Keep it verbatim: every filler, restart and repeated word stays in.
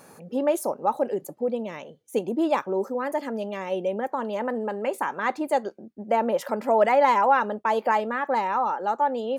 พี่ไม่สนว่าคนอื่นจะพูดยังไงสิ่งที่พี่อยากรู้คือว่าจะทำยังไงในเมื่อตอนนี้มันมันไม่สามารถที่จะ damage control ได้แล้วอ่ะมันไปไกลมากแล้วอ่ะแล้วตอนนี้